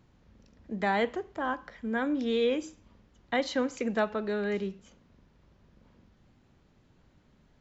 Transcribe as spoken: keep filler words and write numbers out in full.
Да, это так. Нам есть о чем всегда поговорить.